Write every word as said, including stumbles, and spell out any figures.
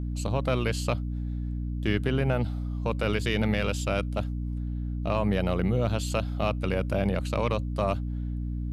hotellissa. Tyypillinen hotelli siinä mielessä, että aamiainen oli myöhässä. Ajattelin, että en jaksa odottaa.